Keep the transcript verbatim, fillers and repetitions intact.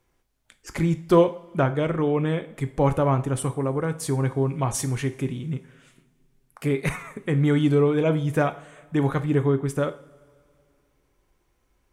scritto da Garrone, che porta avanti la sua collaborazione con Massimo Ceccherini, che è il mio idolo della vita. Devo capire come questa